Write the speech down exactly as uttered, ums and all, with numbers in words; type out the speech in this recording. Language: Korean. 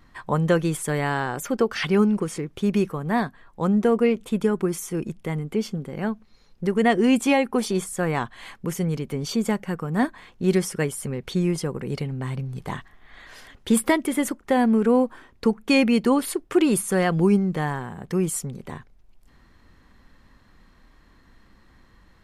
언덕이 있어야 소도 가려운 곳을 비비거나 언덕을 디뎌볼 수 있다는 뜻인데요. 누구나 의지할 곳이 있어야 무슨 일이든 시작하거나 이룰 수가 있음을 비유적으로 이르는 말입니다. 비슷한 뜻의 속담으로 도깨비도 수풀이 있어야 모인다도 있습니다.